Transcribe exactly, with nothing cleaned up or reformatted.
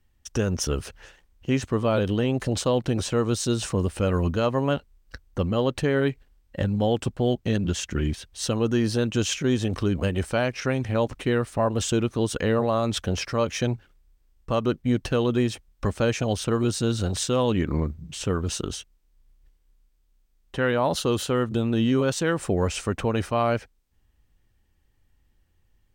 extensive. He's provided lean consulting services for the federal government, the military, and multiple industries. Some of these industries include manufacturing, healthcare, pharmaceuticals, airlines, construction, public utilities, professional services, and cellular services. Terry also served in the U S Air Force for twenty-five